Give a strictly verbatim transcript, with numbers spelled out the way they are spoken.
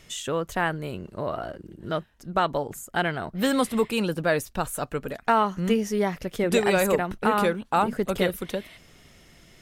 och träning och något bubbles, I don't know. Vi måste boka in lite bergspass apropå det. Ja, mm. det är så jäkla kul. Du och jag, jag älskar ihop. Dem. Det är ja, kul. Ja, det är skitkul. Okej, fortsätt.